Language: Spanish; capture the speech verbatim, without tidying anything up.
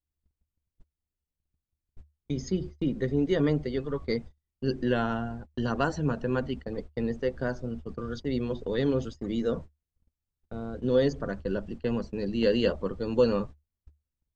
Y sí, sí, definitivamente, yo creo que la, la base matemática en, en este caso nosotros recibimos o hemos recibido, ah, no es para que la apliquemos en el día a día, porque bueno,